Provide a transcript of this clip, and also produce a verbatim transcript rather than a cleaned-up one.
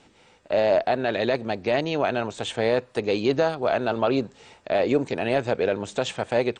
أن العلاج مجاني وأن المستشفيات جيدة وأن المريض يمكن أن يذهب إلى المستشفى فيجد